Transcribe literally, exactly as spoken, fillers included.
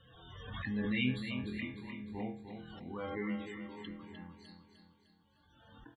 and the names of the people involved were very difficult to pronounce.